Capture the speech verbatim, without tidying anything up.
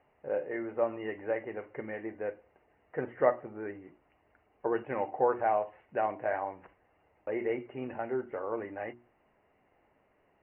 Uh, it was on the executive committee that constructed the original courthouse downtown, late eighteen hundreds or early nineteen hundreds.